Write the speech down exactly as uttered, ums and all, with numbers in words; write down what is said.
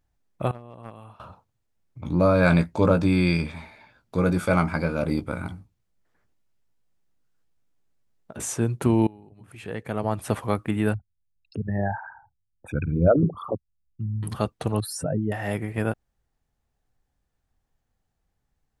آه. والله يعني الكرة دي الكرة دي فعلا حاجة غريبة يعني. بس انتوا مفيش أي كلام عن صفقات جديدة؟ جناح، في الريال. خط، مم، خط نص، أي حاجة كده.